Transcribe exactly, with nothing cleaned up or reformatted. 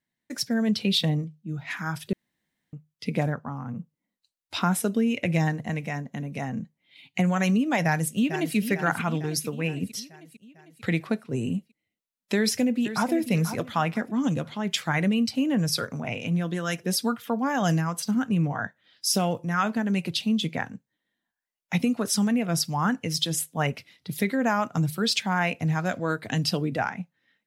Experimentation, you have to to get it wrong, possibly again and again and again. And what I mean by that is even if you figure out how to lose the weight pretty quickly, there's going to be other things you'll probably get wrong. You'll probably try to maintain in a certain way and you'll be like, this worked for a while and now it's not anymore. So now I've got to make a change again. I think what so many of us want is just like to figure it out on the first try and have that work until we die.